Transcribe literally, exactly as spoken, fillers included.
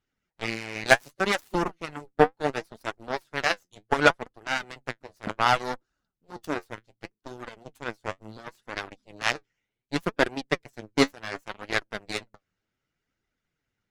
Eh, las historias surgen un poco de sus atmósferas y Puebla afortunadamente ha conservado mucho de su arquitectura, mucho de su atmósfera original y eso permite que se empiecen a desarrollar también